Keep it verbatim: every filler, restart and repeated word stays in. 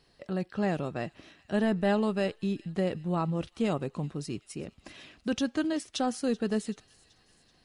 Leclerove, Rebelove i de Boismortieove kompozicije. Do četrnaest časova i pedeset